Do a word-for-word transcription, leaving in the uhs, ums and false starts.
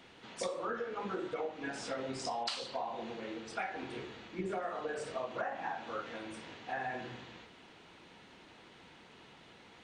But version numbers don't necessarily solve the problem the way you expect them to. These are a list of Red Hat versions, and